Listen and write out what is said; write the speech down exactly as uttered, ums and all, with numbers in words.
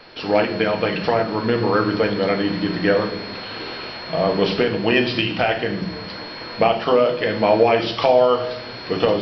writing down things, trying to remember everything that I need to get together. Uh, we'll spend Wednesday packing my truck and my wife's car because